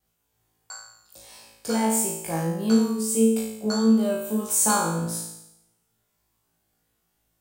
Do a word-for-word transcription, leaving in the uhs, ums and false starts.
Classical music, wonderful sounds.